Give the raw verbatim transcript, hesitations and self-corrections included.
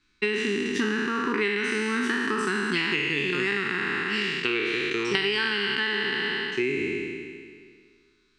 Se me está ocurriendo hacer muchas cosas. Ya, lo voy a anotar. La vida mental. Sí.